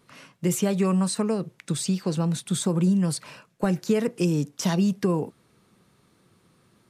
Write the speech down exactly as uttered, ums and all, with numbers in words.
decía yo, no solo tus hijos, vamos, tus sobrinos, cualquier eh, chavito